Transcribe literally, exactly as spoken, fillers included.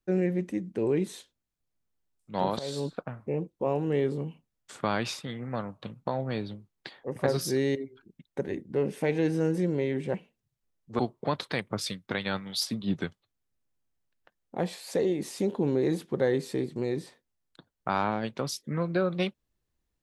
dois mil e vinte e dois. Então faz um Nossa, tempão mesmo. faz sim, mano, tem pão mesmo. Vai Mas assim, fazer. três- dois- Faz dois anos e meio já. vou quanto tempo assim, treinando em seguida? Acho seis, cinco meses por aí, seis meses. Ah, então não deu nem